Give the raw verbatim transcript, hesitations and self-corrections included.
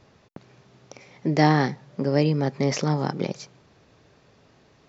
Да, говори матные слова, блядь.